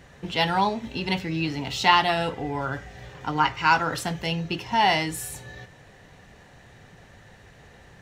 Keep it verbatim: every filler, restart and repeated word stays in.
in general, even if you're using a shadow or a light powder or something, because